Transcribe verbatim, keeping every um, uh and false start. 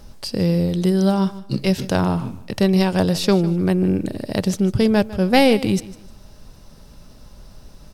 leder efter den her relation, men er det sådan primært privat i